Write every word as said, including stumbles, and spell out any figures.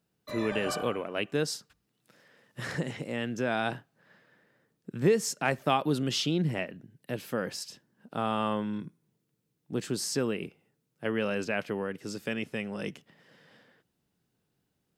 who it is. Oh, do I like this? and uh, this I thought was Machine Head at first, um, which was silly. I realized afterward, because if anything, like,